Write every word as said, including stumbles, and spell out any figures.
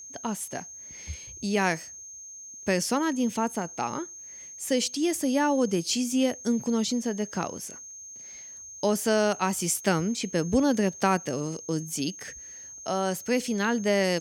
astea. Iar persoana din fața ta să știe să ia o decizie în cunoștință de cauză. O să asistăm și pe bună dreptate o, o zic, spre final de